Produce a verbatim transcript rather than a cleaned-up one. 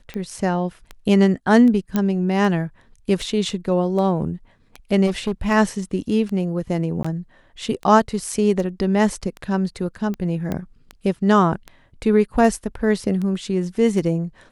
herself in an unbecoming manner if she should go alone, and if she passes the evening with anyone, she ought to see that a domestic comes to accompany her. If not, to request the person whom she is visiting